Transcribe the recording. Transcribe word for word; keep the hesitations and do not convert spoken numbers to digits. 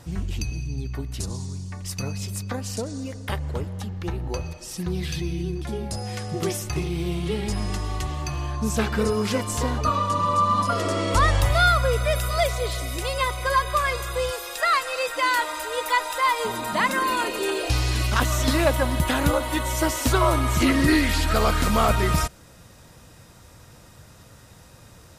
Не путевый спросит спросонья, какой теперь год. Снежинки быстрее закружатся. Он новый, ты слышишь? Звенят колокольцы и сани летят, не касаясь дороги. А следом торопится солнце. И лишь лохматый